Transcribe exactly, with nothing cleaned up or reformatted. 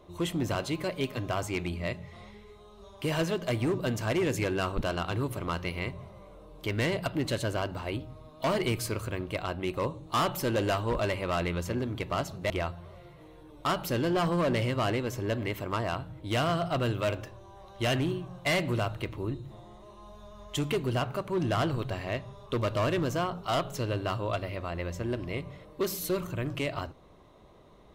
खुश मिजाजी का एक अंदाज ये भी है कि हजरत अय्यूब अंसारी रजी अल्लाह ताला अन्हु फरमाते हैं कि मैं अपने चचाजाद भाई और एक सुर्ख रंग के आदमी को आप सल्लल्लाहु अलैहि वसल्लम के पास बैठ गया। आप सल्लल्लाहु अलैहि वसल्लम ने फरमाया, या अबल वर्द, यानी ए गुलाब के फूल। चूंकि गुलाब का फूल लाल होता है तो बतौर मजा आप सल्लल्लाहु अलैहि वसल्लम ने उस सुर्ख रंग के आदमी